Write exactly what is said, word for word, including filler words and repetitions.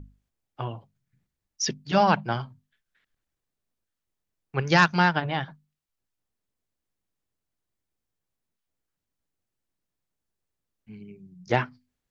โอ้สุดยอดเนาะมันยากมากอะเนี่ยอืมยาก